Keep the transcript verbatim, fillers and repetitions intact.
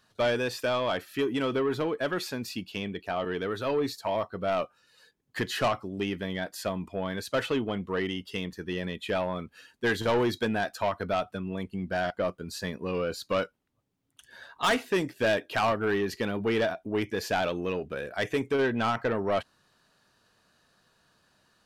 by this, though. I feel, you know, there was always, ever since he came to Calgary, there was always talk about Tkachuk leaving at some point, especially when Brady came to the N H L, and there's always been that talk about them linking back up in Saint Louis. But I think that Calgary is going to wait wait this out a little bit. I think they're not going to rush